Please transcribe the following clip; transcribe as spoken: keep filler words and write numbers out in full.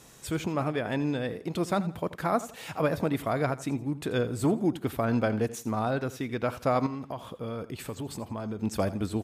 Inzwischen machen wir einen äh, interessanten Podcast, aber erstmal die Frage, hat es Ihnen gut, äh, so gut gefallen beim letzten Mal, dass Sie gedacht haben, ach, äh, ich versuche es nochmal mit dem zweiten Besuch?